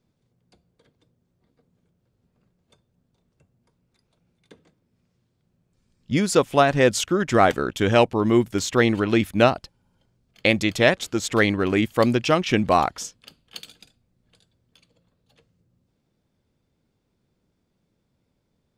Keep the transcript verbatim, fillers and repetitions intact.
Use a flathead screwdriver to help remove the strain relief nut, and detach the strain relief from the junction box.